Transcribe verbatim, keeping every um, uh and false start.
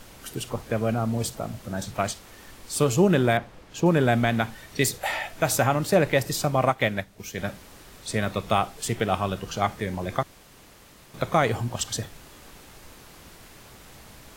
yksityiskohtia voi enää muistaa, mutta näin se taisi se on suunnilleen, suunnilleen mennä. Siis tässähän on selkeästi sama rakenne kuin siinä, siinä tota, Sipilän hallituksen aktiivimalli. Totta kai on, koska se